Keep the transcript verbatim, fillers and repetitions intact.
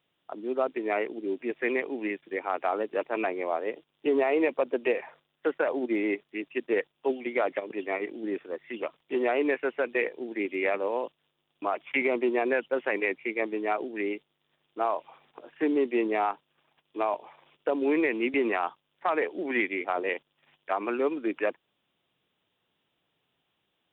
အမျိုးသားပညာရေးဥပဒေပြင်ဆင်တဲ့ဥပဒေဆိုတဲ့ဟာဒါလည်းပြဋ္ဌာန်းနိုင်ခဲ့ပါတယ်ပညာရေးနဲ့ပတ်သက်တဲ့ဆက်ဆက်ဥပဒေတွေဖြစ်တဲ့ပုဂ္ဂလိကအကြောင်းပညာရေးဥပဒေဆိုတာရှိပါပညာရေးနဲ့ဆက်ဆက်တဲ့ဥပဒေတွေကတော့မှာအခြေခံပညာနဲ့သက်ဆိုင်တဲ့အခြေခံပညာဥပဒေနောက်အဆင့်မြင့်ပညာနောက်တမွေးနဲ့နည်းပညာစတဲ့ဥပဒေတွေဟာလည်းဒါမလွဲမသွေပြ